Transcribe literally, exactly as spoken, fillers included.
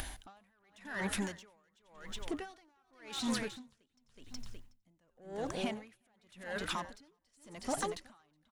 On her return from the George, the building operations were complete, and the old Henry fronted her competent, cynical, and kind,